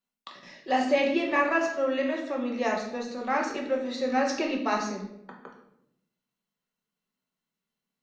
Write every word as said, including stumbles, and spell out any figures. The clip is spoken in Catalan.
La sèrie narra els problemes familiars, personals i professionals que li passen.